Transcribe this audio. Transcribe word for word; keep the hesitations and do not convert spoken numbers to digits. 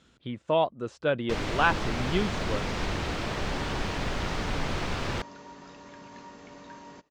He thought the study of Latin useless.